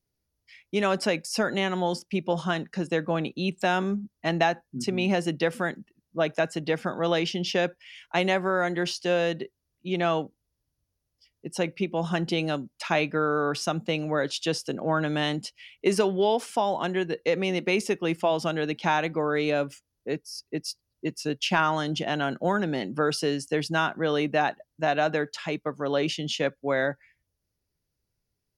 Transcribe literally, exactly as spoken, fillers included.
You know, it's like certain animals people hunt because they're going to eat them. And that mm-hmm. to me has a different, like that's a different relationship. I never understood, you know, it's like people hunting a tiger or something where it's just an ornament. Is a wolf fall under the, I mean, it basically falls under the category of it's, it's, it's a challenge and an ornament versus there's not really that, that other type of relationship where